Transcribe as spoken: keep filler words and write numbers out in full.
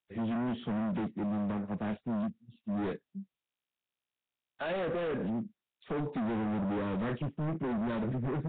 Zincirinin sonunu beklediğinden habersiz gitmiş diye. Evet evet. Çok güzel olurdu ya. Ben kesinlikle izlerdim.